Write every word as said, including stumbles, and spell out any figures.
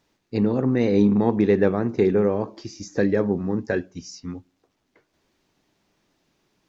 Enorme e immobile davanti ai loro occhi si stagliava un monte altissimo.